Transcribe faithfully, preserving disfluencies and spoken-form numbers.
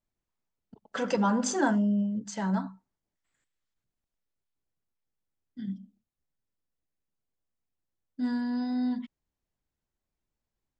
그렇게 많진 않지 않아? 음. 음,